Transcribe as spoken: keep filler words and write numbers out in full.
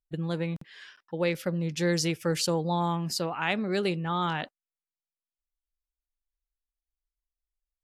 been living away from New Jersey for so long. So I'm really not